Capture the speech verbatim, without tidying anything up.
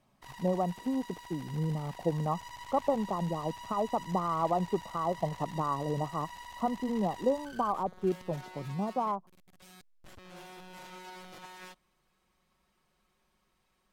ในวันที่สิบสี่มีนาคมเนาะก็เป็นการย้ายท้ายสัปดาห์วันสุดท้ายของสัปดาห์เลยนะคะความจริงเนี่ยเรื่องดาวอาทิตย์ส่งผลน่าจะ